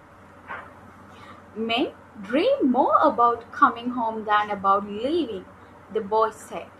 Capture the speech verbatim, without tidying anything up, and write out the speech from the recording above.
"Men dream more about coming home than about leaving," the boy said.